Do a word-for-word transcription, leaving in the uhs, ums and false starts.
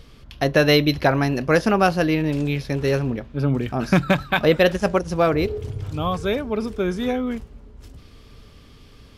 Ahí está David Carmine. Por eso no va a salir en Gears, gente, ya se murió. Ya se murió. Vamos. Oye, espérate, ¿esa puerta se puede abrir? No sé, por eso te decía, güey.